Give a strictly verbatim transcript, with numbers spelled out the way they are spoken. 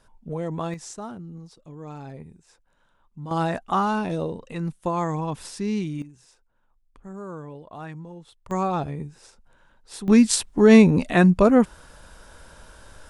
where my sons arise, my isle in far-off seas, pearl I most prize, sweet spring and butterfly.